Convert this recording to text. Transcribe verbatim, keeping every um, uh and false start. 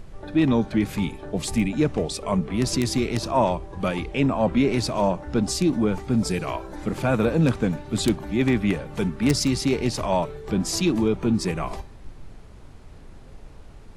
twee nul twee vier of stuur die e-pos aan b c c s a by n a b s a punt co punt z a. Vir verdere inligting besoek w w w punt b c c s a punt co punt z a.